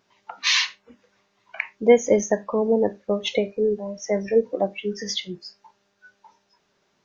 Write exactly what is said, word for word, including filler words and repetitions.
This is the common approach taken by several production systems.